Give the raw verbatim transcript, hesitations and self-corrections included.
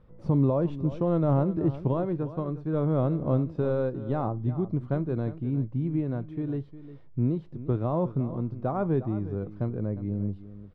zum Leuchten schon in der Hand. Ich freue mich, dass wir uns wieder hören. Und äh, ja, die guten Fremdenergien, die wir natürlich nicht brauchen. Und da wir diese Fremdenergien nicht